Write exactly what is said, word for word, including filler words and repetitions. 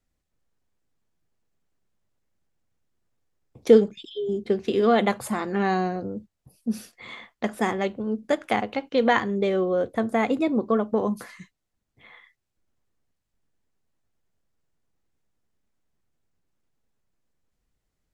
Trường chị trường chị gọi là đặc sản là đặc sản là tất cả các cái bạn đều tham gia ít nhất một câu lạc bộ.